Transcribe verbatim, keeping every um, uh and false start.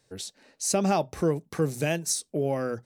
somehow pre- prevents or